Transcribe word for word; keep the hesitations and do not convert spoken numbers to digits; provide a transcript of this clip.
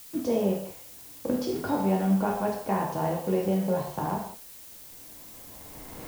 Deg. Wyt ti'n cofio nhw'n gorfod gadael blwyddyn diwethaf?